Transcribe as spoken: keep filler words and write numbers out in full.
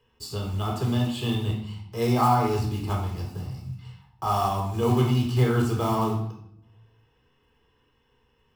Um, not to mention A I is becoming a thing. Um, nobody cares about